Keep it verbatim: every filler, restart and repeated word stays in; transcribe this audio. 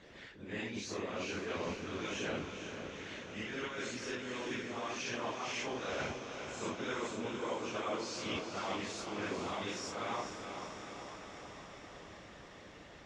Není sorge bylo dodržen. Nejprve řízení mělo být vyhlášeno až poté, co bude rozhodnuto o žádosti náměstků nebo náměstka